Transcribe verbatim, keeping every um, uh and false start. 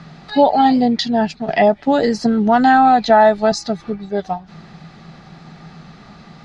Portland International Airport is a one-hour drive west of Hood River.